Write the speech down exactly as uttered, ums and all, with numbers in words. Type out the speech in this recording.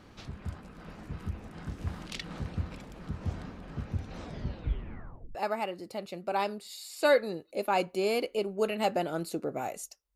Ever had a detention, but I'm certain if I did, it wouldn't have been unsupervised.